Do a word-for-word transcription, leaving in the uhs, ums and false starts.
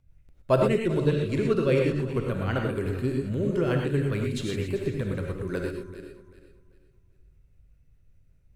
பதினெட்டு முதல் இருபது வயதிற்குட்பட்ட மாணவர்களுக்கு மூன்று ஆண்டுகள் பயிற்சி அளிக்க திட்டமிடப்பட்டுள்ளது.